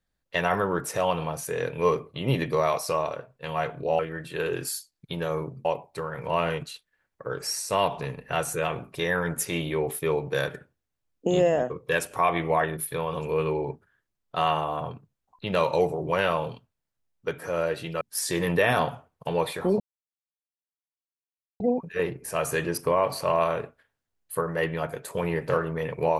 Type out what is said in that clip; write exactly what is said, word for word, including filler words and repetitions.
And I remember telling him, I said, look, you need to go outside and like while you're just, you know, walk during lunch or something. I said, I guarantee you'll feel better. You Yeah. know, that's probably why you're feeling a little, um, you know, overwhelmed because, you know, sitting down almost your whole Mhm. day. So I said, just go outside for maybe like a twenty or thirty minute walk.